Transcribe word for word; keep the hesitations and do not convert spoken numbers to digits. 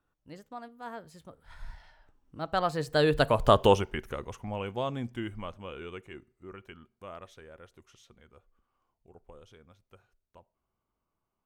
Niin sit mä olin vähän, siis mä, mä pelasin sitä yhtä kohtaa tosi pitkään, koska mä olin vaan niin tyhmä, että mä jotenkin yritin väärässä järjestyksessä niitä urpoja siinä sitten tappaa.